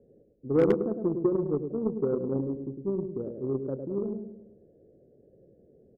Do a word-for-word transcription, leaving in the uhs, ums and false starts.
Realiza funciones de curso de beneficencia educativa